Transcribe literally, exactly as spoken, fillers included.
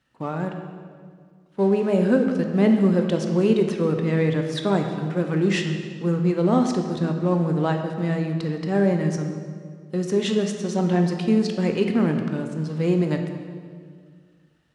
Quiet? For we may hope that men who have just waded through a period of strife and revolution will be the last to put up long with a life of mere utilitarianism, though socialists are sometimes accused by ignorant persons of aiming at